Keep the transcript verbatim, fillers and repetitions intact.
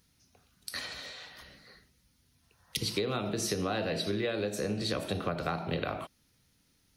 Ich gehe mal ein bisschen weiter. Ich will ja letztendlich auf den Quadratmeter kommen.